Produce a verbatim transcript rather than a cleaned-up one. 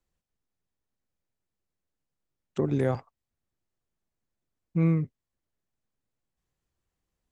تقول لي اه. امم